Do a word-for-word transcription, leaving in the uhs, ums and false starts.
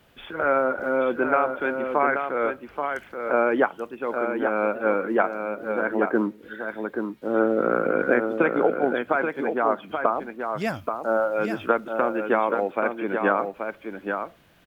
Uh, uh, de naam vijfentwintig, uh, uh, ja, dat is ook een, uh, ja, uh, uh, ja, uh, is eigenlijk een, is eigenlijk een, uh, heeft betrekking op ons vijfentwintig jaar bestaan. Ja. Uh, ja. Dus wij bestaan dit jaar al vijfentwintig jaar.